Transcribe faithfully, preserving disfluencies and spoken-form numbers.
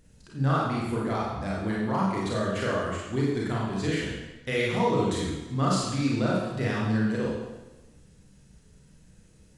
Not be forgotten that when rockets are charged with the composition, a hollow tube must be left down their middle.